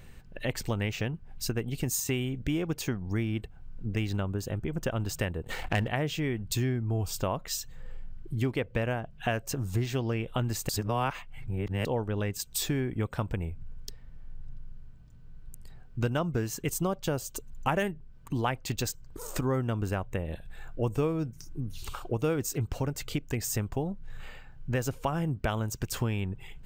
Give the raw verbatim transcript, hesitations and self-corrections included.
explanation so that you can see, be able to read these numbers and be able to understand it. And as you do more stocks, you'll get better at visually understanding it or relates to your company. The numbers, it's not just, I don't like to just throw numbers out there. Although, although it's important to keep things simple, there's a fine balance between